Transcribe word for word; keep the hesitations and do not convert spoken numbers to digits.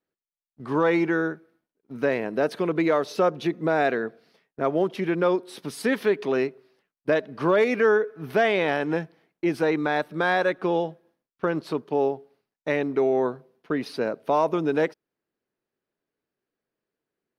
greater than. That's going to be our subject matter. And I want you to note specifically that greater than is a mathematical principle and or precept. Father, in the next